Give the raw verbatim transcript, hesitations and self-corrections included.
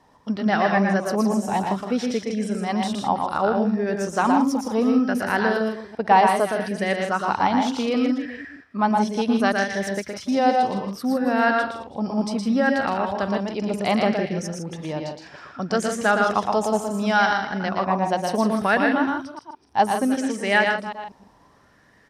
Und in der Organisation ist es einfach wichtig, diese Menschen auf Augenhöhe zusammenzubringen, dass alle begeistert für dieselbe Sache einstehen, man sich gegenseitig respektiert und zuhört und motiviert auch, damit eben das Endergebnis gut wird. Und das ist, glaube ich, auch das, was mir an der Organisation Freude macht. Also es sind nicht so sehr